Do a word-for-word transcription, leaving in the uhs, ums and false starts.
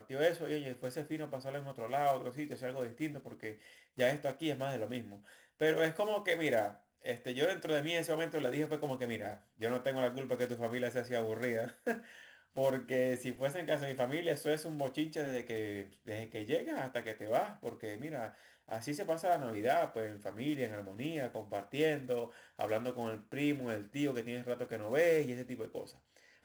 eso, y oye, fuese fino pasarlo en otro lado, otro sitio, hacer algo distinto, porque ya esto aquí es más de lo mismo. Pero es como que, mira, este, yo dentro de mí en ese momento le dije, fue como que, mira, yo no tengo la culpa que tu familia sea así aburrida, porque si fuese en casa de mi familia, eso es un bochinche desde que, desde que llegas hasta que te vas, porque mira, así se pasa la Navidad, pues en familia, en armonía, compartiendo, hablando con el primo, el tío que tienes rato que no ves y ese tipo de cosas.